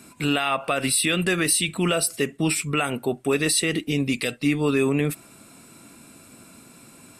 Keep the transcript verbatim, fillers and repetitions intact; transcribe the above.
La aparición de vesículas de pus blanco puede ser indicativo de una infección.